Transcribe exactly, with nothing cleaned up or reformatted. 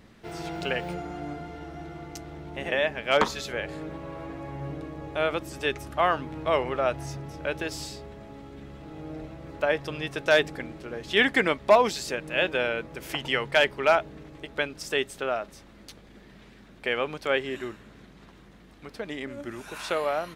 Klik. Hehe, ruis is weg. Uh, wat is dit? Arm. Oh, hoe laat is het? Het is... tijd om niet de tijd te kunnen te lezen. Jullie kunnen een pauze zetten, hè, de, de video. Kijk hoe laat... Ik ben steeds te laat. Oké, okay, wat moeten wij hier doen? Moeten we die in broek of zo aan?